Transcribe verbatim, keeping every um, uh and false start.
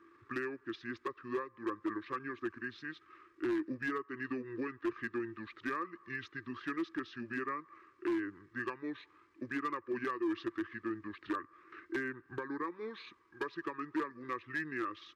que si esta ciudad durante los años de crisis eh, hubiera tenido un buen tejido industrial e instituciones que se hubieran, eh, digamos, hubieran apoyado ese tejido industrial. Eh, valoramos básicamente algunas líneas